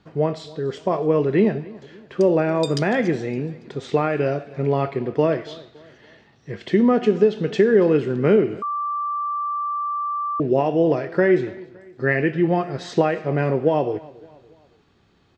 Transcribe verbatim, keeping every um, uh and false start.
once they're spot welded in, to allow the magazine to slide up and lock into place. If too much of this material is removed, it will wobble like crazy. Granted, you want a slight amount of wobble.